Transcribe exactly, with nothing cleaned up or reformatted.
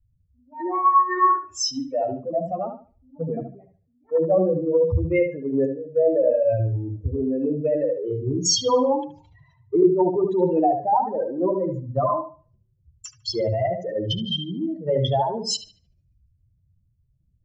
Super, Nicolas, ça va? Très bien. Content de vous retrouver pour une nouvelle, euh, pour une nouvelle émission. Et donc, autour de la table, nos résidents, Pierrette, Gigi, Réjeanne.